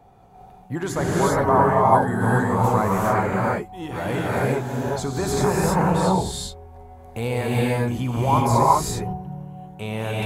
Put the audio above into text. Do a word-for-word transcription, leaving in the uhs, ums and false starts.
You're just like worried about where you're going on Friday night, yeah. right? So this guy knows, and he wants it, and